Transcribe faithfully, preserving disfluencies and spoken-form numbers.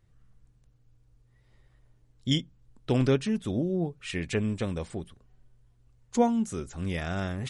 一，懂得知足是真正的富足。庄子曾言：